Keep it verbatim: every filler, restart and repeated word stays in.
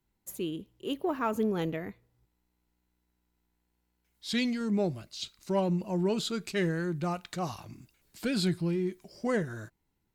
C. Equal housing lender. Senior Moments from arosa care dot com. Physically where?